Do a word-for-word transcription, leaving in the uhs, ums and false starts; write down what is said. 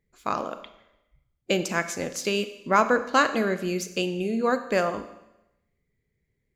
followed. In Tax Note State, Robert Platner reviews a New York bill